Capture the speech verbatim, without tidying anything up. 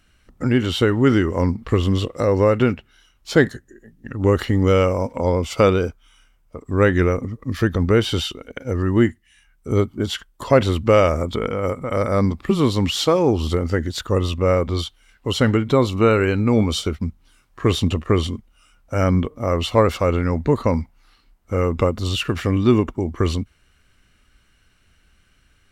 I need to say with you on prisons, although I don't think working there on a fairly regular, frequent basis every week, that it's quite as bad. Uh, and the prisoners themselves don't think it's quite as bad as you're saying, but it does vary enormously from prison to prison. And I was horrified in your book on uh, about the description of Liverpool prison.